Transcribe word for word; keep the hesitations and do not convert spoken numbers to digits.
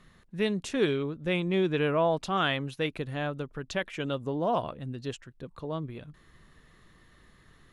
Then, too, they knew that at all times they could have the protection of the law in the District of Columbia.